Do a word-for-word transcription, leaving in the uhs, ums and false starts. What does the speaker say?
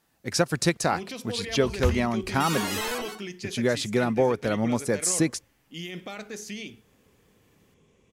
Except for TikTok, which is Joe Kilgallen Comedy, which you guys should get on board with that. I'm almost at six.